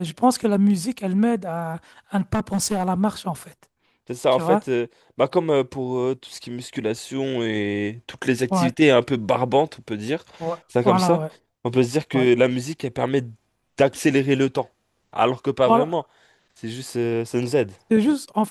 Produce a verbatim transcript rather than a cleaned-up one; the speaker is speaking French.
Je pense que la musique, elle m'aide à, à ne pas penser à la marche, en fait. C'est ça, en Tu vois? fait, euh, bah comme euh, pour euh, tout ce qui est musculation et toutes les Ouais, activités un peu barbantes, on peut dire, ouais, ça comme voilà, ça, ouais, on peut se dire ouais. que la musique, elle permet d'accélérer le temps. Alors que pas Voilà. vraiment. C'est juste, euh, ça nous aide. C'est juste, en